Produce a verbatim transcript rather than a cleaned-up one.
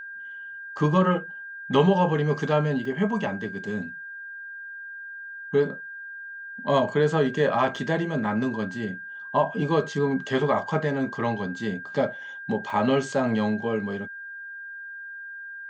그거를 넘어가 버리면 그 다음엔 이게 회복이 안 되거든. 그래, 어, 그래서 이게, 아, 기다리면 낫는 건지, 어, 이거 지금 계속 악화되는 그런 건지, 그러니까 뭐 반월상 연골 뭐 이런,